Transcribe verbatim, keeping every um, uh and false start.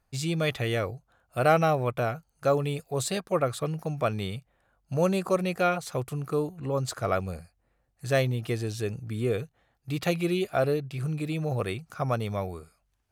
जि मायथाइयाव, रानावतआ गावनि असे प्रडाक्शन कम्पानी मणिकर्णिका सावथुनखौ ल'न्च खालामो, जायनि गेजेरजों बियो दिथागिरि आरो दिहुनगिरि महरै खामानि मावो।